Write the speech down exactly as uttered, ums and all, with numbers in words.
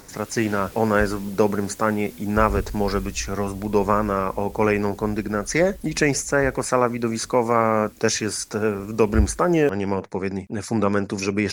administracyjna, ona jest w dobrym stanie i nawet może być rozbudowana o kolejną kondygnację. I część C jako sala widowiskowa też jest w dobrym stanie, a nie ma odpowiednich fundamentów, żeby jeszcze